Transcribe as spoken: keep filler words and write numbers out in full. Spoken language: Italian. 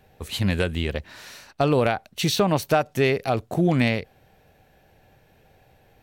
viene da dire. Allora, ci sono state alcune